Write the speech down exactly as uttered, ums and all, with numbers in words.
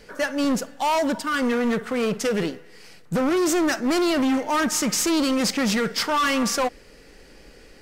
That means all the time you're in your creativity. The reason that many of you aren't succeeding is because you're trying so